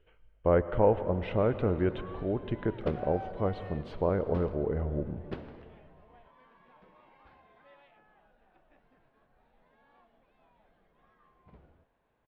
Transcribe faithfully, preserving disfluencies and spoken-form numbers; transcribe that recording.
Bei Kauf am Schalter wird pro Ticket ein Aufpreis von zwei Euro erhoben.